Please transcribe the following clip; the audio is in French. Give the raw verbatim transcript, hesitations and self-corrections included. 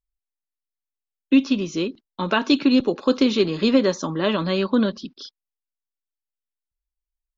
Utilisé, en particulier pour protéger les rivets d'assemblage en aéronautique.